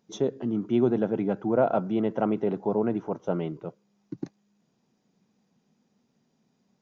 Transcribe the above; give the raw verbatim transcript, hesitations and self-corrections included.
Invece l'impiego della vergatura avviene tramite le corone di forzamento.